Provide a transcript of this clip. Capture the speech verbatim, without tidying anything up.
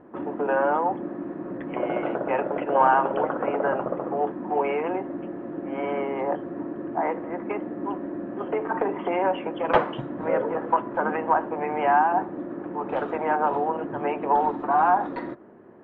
Cinturão e quero continuar muito ainda com, com eles. E aí acredito que tudo, tudo tem para crescer. Acho que quero também abrir as portas cada vez mais para o M M A. Eu quero ter minhas alunas também que vão lutar.